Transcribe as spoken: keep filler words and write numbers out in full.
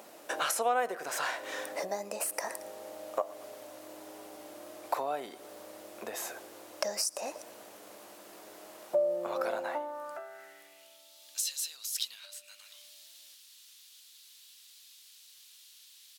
遊ばないでください。不満ですか？あ、怖いです。どうして？わからない。先生を好きなはずなのに。